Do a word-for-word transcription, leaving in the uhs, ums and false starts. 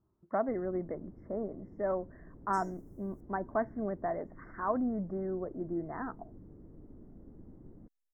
probably a really big change. So um, m- my question with that is, how do you do what you do now?